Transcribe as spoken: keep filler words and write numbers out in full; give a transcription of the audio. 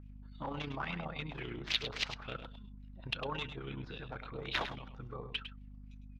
Only minor injuries were suffered, and only during the evacuation of the boat.